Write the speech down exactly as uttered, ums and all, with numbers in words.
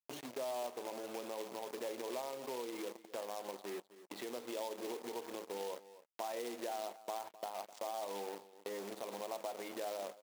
música, tomamos un buena, una botella de vino blanco y charlamos y, y siempre así, oh, yo, yo cocino todo, paella, pasta, asado, eh, un salmón a la parrilla,